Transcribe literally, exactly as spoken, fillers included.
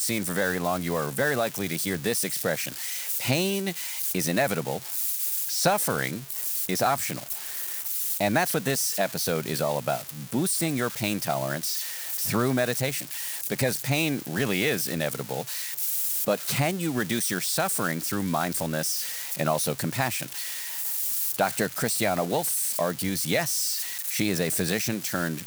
scene for very long, you are very likely to hear this expression. Pain is inevitable. Suffering is optional. And that's what this episode is all about. Boosting your pain tolerance through meditation. Because pain really is inevitable. But can you reduce your suffering through mindfulness and also compassion? Doctor Christiane Wolf argues yes. She is a physician turned